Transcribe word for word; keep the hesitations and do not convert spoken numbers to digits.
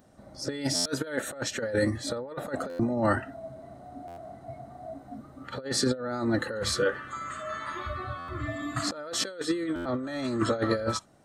See, that is very frustrating. So what if I click more? Places around the cursor. So it shows you, you know, names, I guess.